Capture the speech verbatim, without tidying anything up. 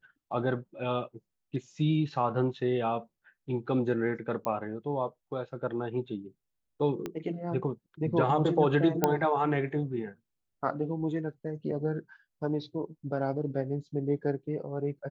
अगर अ, किसी साधन से आप इनकम जनरेट कर पा रहे हो तो आपको ऐसा करना ही चाहिए। तो लेकिन यार देखो, देखो जहाँ पे मुझे लगता है पॉजिटिव ना, पॉइंट है वहाँ नेगेटिव भी है। हाँ देखो मुझे लगता है कि अगर हम इसको बराबर बैलेंस में ले करके और एक